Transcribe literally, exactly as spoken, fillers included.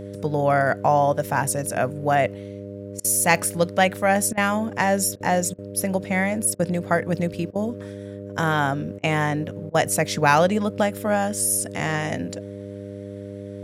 explore all the facets of what sex looked like for us now as as single parents with new part with new people, um, and what sexuality looked like for us, and